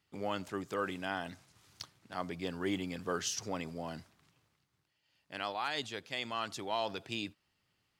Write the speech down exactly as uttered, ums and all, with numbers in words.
twenty-one through thirty-nine. I'll begin reading in verse twenty-one. And Elijah came unto all the people